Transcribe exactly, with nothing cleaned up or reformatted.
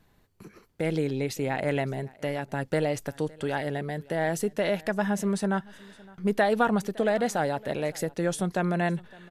pelillisiä elementtejä tai peleistä tuttuja elementtejä. Ja sitten ehkä vähän semmoisena, mitä ei varmasti tule edes ajatelleeksi, että jos on tämmöinen